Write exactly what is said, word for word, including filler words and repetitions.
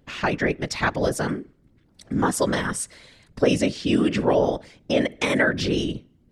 carbohydrate metabolism. Muscle mass plays a huge role in energy